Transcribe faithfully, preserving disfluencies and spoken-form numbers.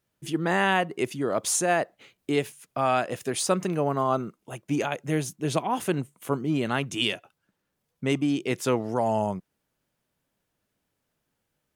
if you're mad, if you're upset, if uh, if there's something going on, like the uh, there's there's often for me an idea. Maybe it's a wrong.